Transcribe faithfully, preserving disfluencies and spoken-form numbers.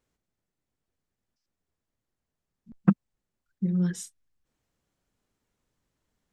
ります。